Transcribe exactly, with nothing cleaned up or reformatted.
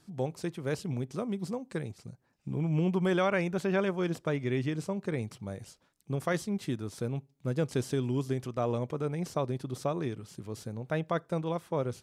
bom que você tivesse muitos amigos não crentes, né? No mundo melhor ainda, você já levou eles para a igreja e eles são crentes, mas não faz sentido. Você não, não adianta você ser luz dentro da lâmpada nem sal dentro do saleiro, se você não está impactando lá fora.